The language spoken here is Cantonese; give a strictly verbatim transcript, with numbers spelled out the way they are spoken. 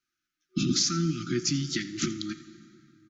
學生話佢知應豐力。